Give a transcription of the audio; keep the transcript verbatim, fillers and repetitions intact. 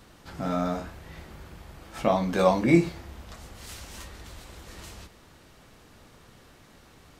uh, from DeLonghi.